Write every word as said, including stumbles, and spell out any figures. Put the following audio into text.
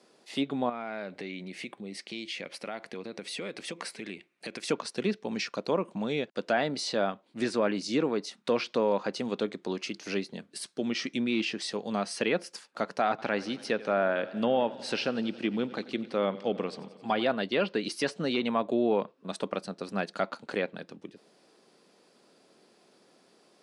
Фигма, да и не Фигма, и скетчи, абстракты, вот это все, это все костыли. Это все костыли, с помощью которых мы пытаемся визуализировать то, что хотим в итоге получить в жизни. С помощью имеющихся у нас средств как-то отразить это, но совершенно непрямым каким-то образом. Моя надежда, естественно, я не могу на сто процентов знать, как конкретно это будет.